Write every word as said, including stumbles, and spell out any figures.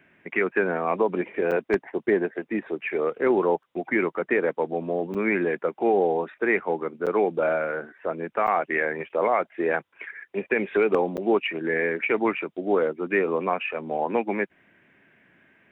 nekje ocenjena na dobrih petsto petdeset tisoč evrov, v okviru katere pa bomo obnovili tako streho, garderobe, sanitarije, inštalacije in s tem seveda omogočili še boljše pogoje za delo našemu nogometu.